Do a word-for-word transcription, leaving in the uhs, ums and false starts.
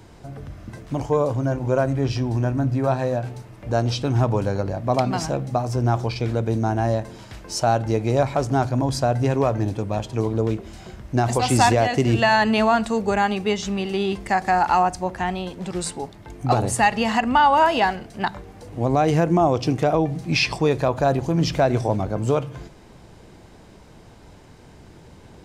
من خۆ هونەرگۆرانی بێژی و هونەرمەندی وا هەیە دانیشتن هەبوو لەگەڵیا بەڵام ئێستا بەعزە ناخۆشیێک لە بینمانایە ساردیەگەیە حەز ناکەمە و ساردی هەروە بێنێتەوە باشتر وەک لەوەی ناخۆشی زیاتری لە نێوان تۆ گۆرانی بێژی میلی کاکە ئاواتبۆکانی دروست بوو ئەو ساردیە هەرماوە یان نا وەڵی هەرماوە چونکە ئەو ئیشی خۆیە کاوکاری خۆی منش کاری خۆمەکەم زۆر